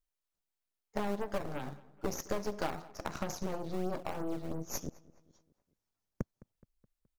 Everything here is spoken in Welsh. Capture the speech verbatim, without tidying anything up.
Gair y gyngor, gwisgo dy got achos mae ry oer yn syth.